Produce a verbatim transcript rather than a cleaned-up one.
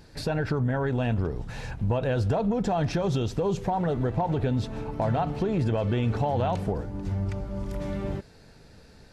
Senator Mary Landrieu. But as Doug Mouton shows us, those prominent Republicans are not pleased about being called out for it.